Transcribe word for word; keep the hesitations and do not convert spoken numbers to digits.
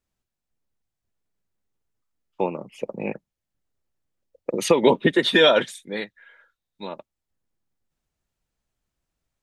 そうなんですよね。そう、合理的ではあるですね。まあ、